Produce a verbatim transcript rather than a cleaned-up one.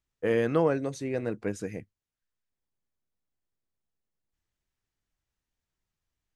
Eh, no, él no sigue en el P S G.